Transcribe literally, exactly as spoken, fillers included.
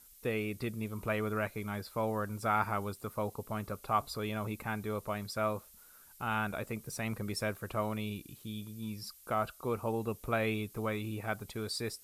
they didn't even play with a recognised forward, and Zaha was the focal point up top, so you know he can do it by himself. And I think the same can be said for Toney. He, he's got good hold-up play, the way he had the two assists